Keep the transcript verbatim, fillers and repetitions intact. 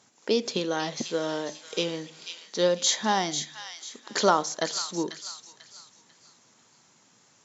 Betty lies uh, in the Chin class at school.